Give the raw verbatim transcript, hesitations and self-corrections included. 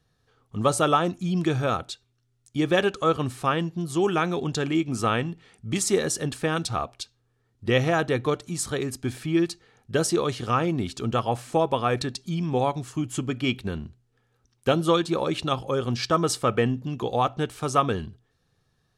und was allein ihm gehört. Ihr werdet euren Feinden so lange unterlegen sein, bis ihr es entfernt habt. Der Herr, der Gott Israels, befiehlt, dass ihr euch reinigt und darauf vorbereitet, ihm morgen früh zu begegnen. Dann sollt ihr euch nach euren Stammesverbänden geordnet versammeln.